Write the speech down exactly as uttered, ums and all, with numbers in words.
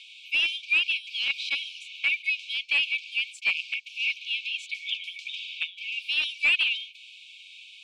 Real Radio live shows every Monday and Wednesday at five p m Eastern. Real Radio.